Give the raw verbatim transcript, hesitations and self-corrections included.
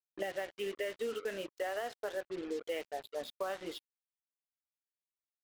les activitats organitzades per les biblioteques, les quals disposen